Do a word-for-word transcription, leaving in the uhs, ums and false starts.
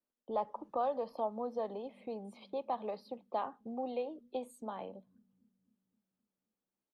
La coupole de son mausolée fut édifiée par le sultan Moulay Ismail.